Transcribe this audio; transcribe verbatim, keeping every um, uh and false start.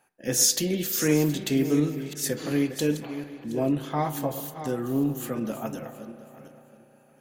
A steel-framed table separated one half of the room from the other.